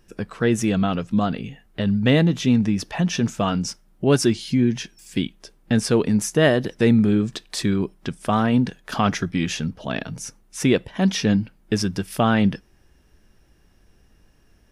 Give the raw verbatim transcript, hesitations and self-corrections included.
a crazy amount of money, and managing these pension funds was a huge feat. And so instead, they moved to defined contribution plans. See, a pension is a defined